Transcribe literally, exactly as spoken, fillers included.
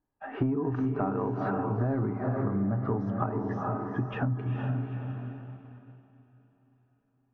Heel styles vary from metal spikes to chunky.